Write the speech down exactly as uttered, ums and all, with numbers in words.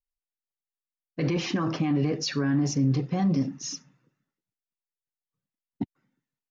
Additional candidates run as independents.